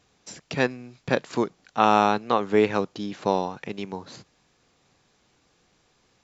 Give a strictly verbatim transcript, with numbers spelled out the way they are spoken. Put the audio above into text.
canned pet food are not very healthy for animals